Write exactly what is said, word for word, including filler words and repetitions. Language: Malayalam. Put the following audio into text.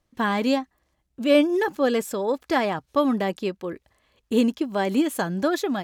ഭാര്യ വെണ്ണ പോലെ സോഫ്റ്റ് ആയ അപ്പം ഉണ്ടാക്കിയപ്പോൾ എനിക്ക് വലിയ സന്തോഷമായി.